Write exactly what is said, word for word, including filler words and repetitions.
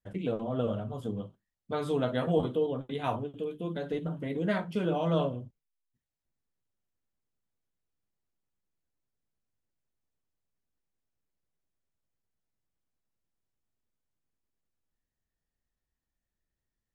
thích lờ o lờ lắm mặc dù mặc dù là cái hồi tôi còn đi học tôi tôi tôi cái thấy bạn bè đứa nào cũng chơi lờ o lờ.